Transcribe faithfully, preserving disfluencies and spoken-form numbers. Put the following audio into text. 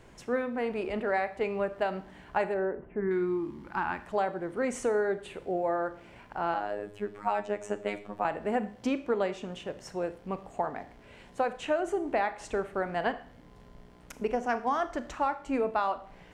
room, maybe interacting with them either through uh, collaborative research or uh, through projects that they've provided. They have deep relationships with McCormick. So I've chosen Baxter for a minute because I want to talk to you about